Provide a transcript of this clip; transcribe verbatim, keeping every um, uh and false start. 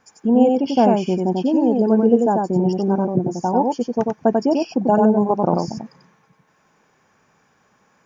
имеет решающее значение для мобилизации международного сообщества в поддержку данного вопроса.